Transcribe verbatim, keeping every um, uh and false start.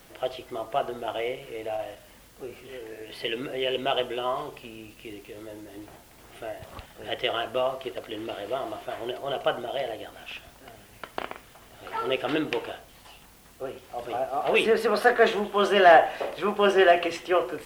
pratiquement pas de marée. Et là, oui, c'est le, il y a le marais blanc qui, qui, qui est même une, enfin, oui. un terrain bas qui est appelé le marais blanc, mais enfin, on n'a pas de marée à la Garnache. On est quand même Beaucain. Oui. Ah, oui. Ah, oui. C'est, c'est pour ça que je vous posais la, je vous posais la question tout de